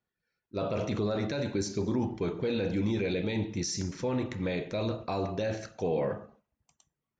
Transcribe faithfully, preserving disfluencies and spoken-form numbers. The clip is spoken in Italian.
La particolarità di questo gruppo è quella di unire elementi symphonic metal al deathcore.